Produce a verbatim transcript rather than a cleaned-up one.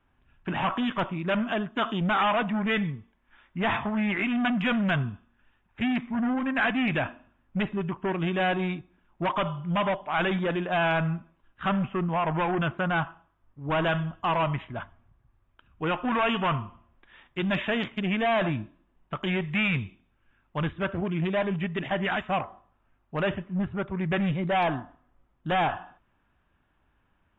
في الحقيقة لم ألتق مع رجل يحوي علما جما في فنون عديدة مثل الدكتور الهلالي، وقد مضت علي للآن خمس وأربعون سنة ولم أرى مثله. ويقول أيضا إن الشيخ الهلالي تقي الدين، ونسبته للهلال الجد الحادي عشر وليست النسبة لبني هلال، لا،